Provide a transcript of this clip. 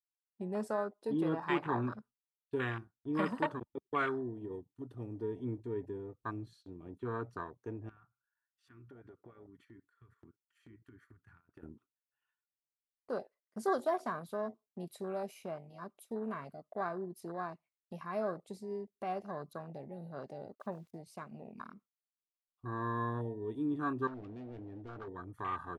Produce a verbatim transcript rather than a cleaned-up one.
你那时候就觉得还好吗？对啊，因为不同的怪物有不同的应对的方式嘛，你就要找跟它相对的怪物去克服、去对付它，这样子。对，可是我就在想说，你除了选你要出哪一个怪物之外，你还有就是 battle 中的任何的控制项目吗？啊，我印象中我那个年代的玩法好